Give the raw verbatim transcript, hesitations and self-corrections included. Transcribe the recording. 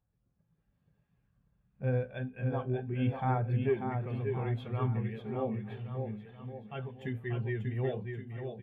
Uh, and, and that would be hard to do because of how it's surrounding it at the moment. I've got two fields here of my own.